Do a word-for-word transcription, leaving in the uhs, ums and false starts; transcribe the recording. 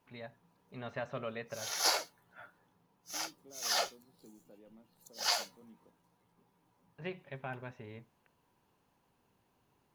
y no sea solo letras. Sí, claro, entonces te gustaría más que fuera sinfónico. Sí, es algo así.